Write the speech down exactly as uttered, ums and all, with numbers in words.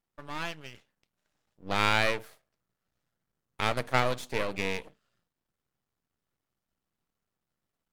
Remind me. Live on the College Tailgate.